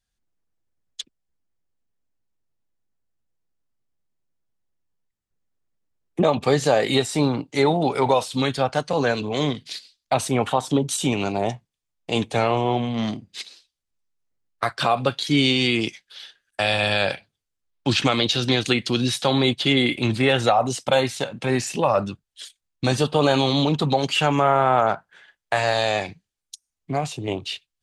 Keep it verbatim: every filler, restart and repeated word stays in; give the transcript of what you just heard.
Não, pois é. E assim, eu, eu gosto muito, eu até tô lendo um, assim, eu faço medicina, né? Então, acaba que é, ultimamente as minhas leituras estão meio que enviesadas para esse, para esse lado. Mas eu tô lendo um muito bom que chama. é, Nossa, gente.